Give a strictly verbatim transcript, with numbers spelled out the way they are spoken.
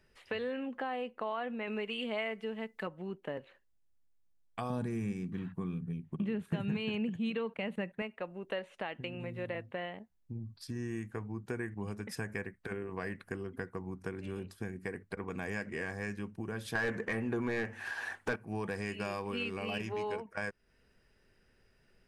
Film का एक और मेमोरी है जो है कबूतर। अरे बिल्कुल बिल्कुल। जो उसका मेन हीरो कह सकते हैं, कबूतर स्टार्टिंग में जो रहता है। जी, कबूतर एक बहुत अच्छा कैरेक्टर, वाइट कलर का कबूतर जो जी इसमें कैरेक्टर बनाया गया है, जो पूरा शायद एंड में तक वो जी रहेगा, वो जी जी लड़ाई वो भी करता है।